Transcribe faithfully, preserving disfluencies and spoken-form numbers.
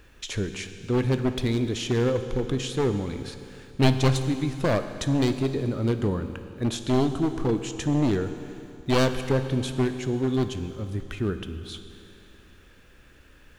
Church, though it had retained a share of popish ceremonies, may justly be thought too naked and unadorned, and still to approach too near the abstract and spiritual religion of the Puritans.